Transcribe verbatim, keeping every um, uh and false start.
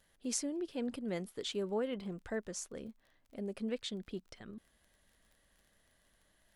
He soon became convinced that she avoided him purposely, and the conviction piqued him.